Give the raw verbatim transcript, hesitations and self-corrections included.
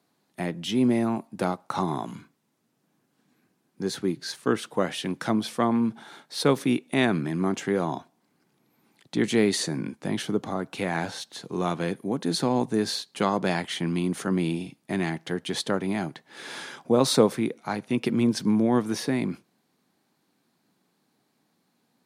at gmail dot com. This week's first question comes from Sophie M. in Montreal. Dear Jason, thanks for the podcast. Love it. What does all this job action mean for me, an actor just starting out? Well, Sophie, I think it means more of the same.